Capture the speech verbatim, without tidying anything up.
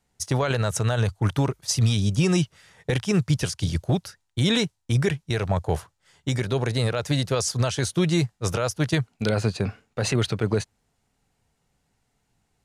фестиваля национальных культур «В семье единый», Эркин Питерский якут или Игорь Ермаков. Игорь, добрый день, рад видеть вас в нашей студии. Здравствуйте. Здравствуйте. Спасибо, что пригласили.